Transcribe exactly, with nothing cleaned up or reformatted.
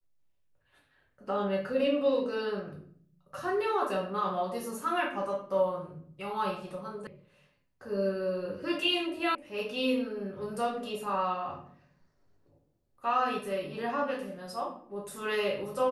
그다음에 그린북은 칸 영화제 였나? 아마 어디서 상을 받았던 영화이기도 한데 그 흑인 피아 백인 운전기사가 이제 일을 하게 되면서 뭐 둘의 우정